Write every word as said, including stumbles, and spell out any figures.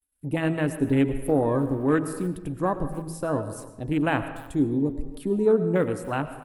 Again, as the day before, the words seemed to drop of themselves, and he laughed, too, a peculiar nervous laugh,